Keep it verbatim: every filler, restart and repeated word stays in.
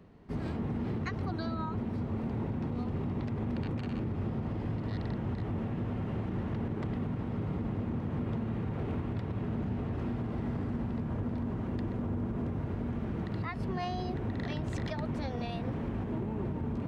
Aku dulu. That's my, my skeleton name.